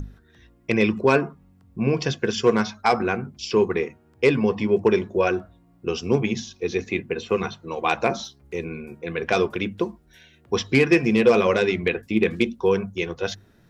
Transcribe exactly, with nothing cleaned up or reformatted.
en el cual muchas personas hablan sobre el motivo por el cual los newbies, es decir, personas novatas en el mercado cripto, pues pierden dinero a la hora de invertir en Bitcoin y en otras